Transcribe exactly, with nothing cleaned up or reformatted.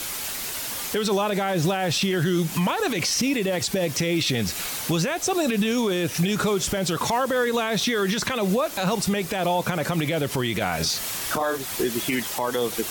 There was a lot of guys last year who might have exceeded expectations. Was that something to do with new coach Spencer Carberry last year, or just kind of what helps make that all kind of come together for you guys? Carb is a huge part of the